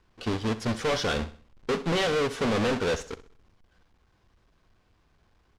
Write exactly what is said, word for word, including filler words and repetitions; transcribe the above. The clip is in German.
Kirche zum Vorschein und mehrere Fundamentreste.